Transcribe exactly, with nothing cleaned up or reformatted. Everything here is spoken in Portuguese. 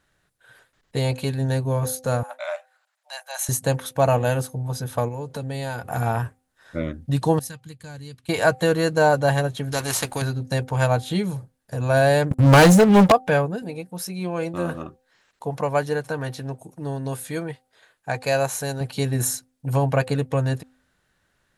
Tem aquele negócio da, de- desses tempos paralelos, como você falou, também a, a- É, de como se aplicaria, porque a teoria da, da relatividade, essa coisa do tempo relativo, ela é mais no papel, né? Ninguém conseguiu ainda aham, comprovar diretamente no, no, no filme aquela cena que eles vão para aquele planeta.